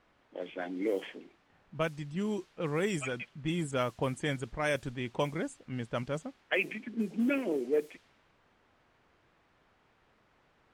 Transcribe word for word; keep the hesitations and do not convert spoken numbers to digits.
was unlawful. But did you raise uh, these uh, concerns prior to the Congress, Mister Mtasa? I didn't know that